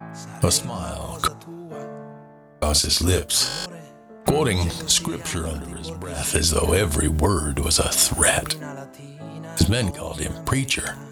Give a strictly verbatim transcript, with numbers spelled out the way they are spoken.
A smile across his lips, quoting scripture under his breath as though every word was a threat. His men called him preacher.